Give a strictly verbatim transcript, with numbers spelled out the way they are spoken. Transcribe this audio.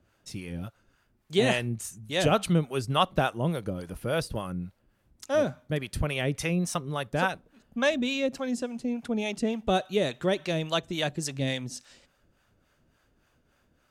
here. Yeah. And yeah. Judgment was not that long ago, the first one. Oh. Maybe twenty eighteen, something like that. So maybe, yeah, twenty seventeen, twenty eighteen. But yeah, great game, like the Yakuza games.